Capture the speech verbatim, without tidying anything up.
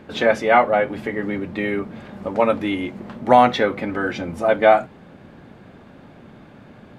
the chassis outright, we figured we would do one of the Broncho conversions. I've got